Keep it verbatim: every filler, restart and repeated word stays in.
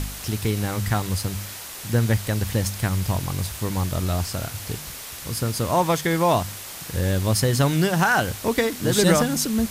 klicka in när de kan och sen den veckan det flest kan tar man och så får de andra lösa det typ. Och sen så, ja ah, var ska vi vara? Eh, vad sägs om nu här? Okej, okay, det blir bra. Det känns som en